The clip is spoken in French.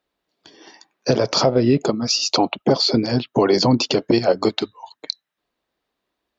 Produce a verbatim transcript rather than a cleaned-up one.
Elle a travaillé comme assistante personnelle pour les handicapés à Göteborg.